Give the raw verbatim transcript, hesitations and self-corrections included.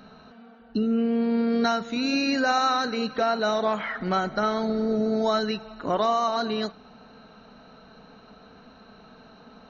إن في ذلك لرحمة وذكرى